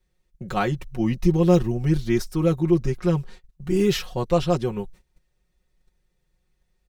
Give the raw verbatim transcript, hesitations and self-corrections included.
Guide বইতে বলা রোমের রেস্তোরাঁগুলো দেখলাম বেশ হতাশাজনক।